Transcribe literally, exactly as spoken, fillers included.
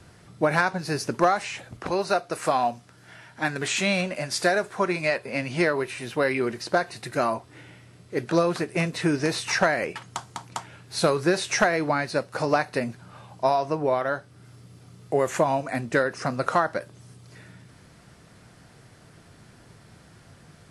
what happens is the brush pulls up the foam, and the machine, instead of putting it in here, which is where you would expect it to go, it blows it into this tray. So this tray winds up collecting all the water or foam and dirt from the carpet.